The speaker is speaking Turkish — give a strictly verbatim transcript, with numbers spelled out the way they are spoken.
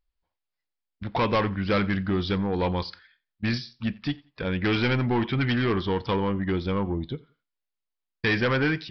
Bu kadar güzel bir gözleme olamaz. Biz gittik, yani gözlemenin boyutunu biliyoruz, ortalama bir gözleme boyutu. Teyzeme dedi ki